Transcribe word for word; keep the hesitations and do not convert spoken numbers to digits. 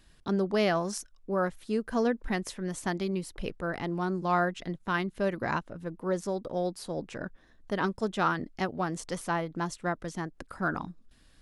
On the whales were a few colored prints from the Sunday newspaper and one large and fine photograph of a grizzled old soldier that Uncle John at once decided must represent the colonel.